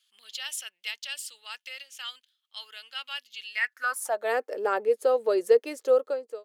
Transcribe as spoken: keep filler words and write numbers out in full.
म्हज्या सद्याच्या सुवातेर सावन औरंगाबाद जिल्ल्यांतलो सगळ्यांत लागींचो वैजकी स्टोर खंयचो?